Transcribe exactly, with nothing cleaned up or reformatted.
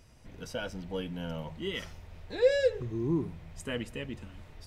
Assassin's Blade now. Yeah. Ooh. Stabby, stabby time.